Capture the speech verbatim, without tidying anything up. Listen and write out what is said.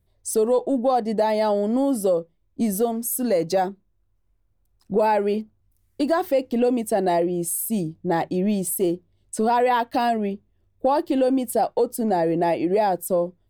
soro ugwu ọdịda anyanwụ n'ụzọ Izom Suleja. Gwari, ịgafe kilomita narị isii na iri ise, tụgharịa aka nri, kwọọ kilomita otu narị na iri atọ